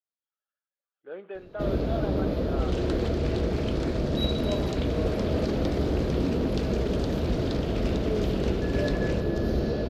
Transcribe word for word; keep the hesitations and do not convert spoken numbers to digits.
Lo he intentado de toda la manera.